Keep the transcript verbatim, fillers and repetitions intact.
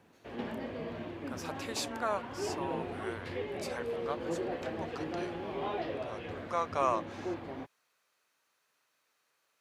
그러니까 사태 심각성을 잘 공감하지 못한 것 같아요. 그러니까 농가가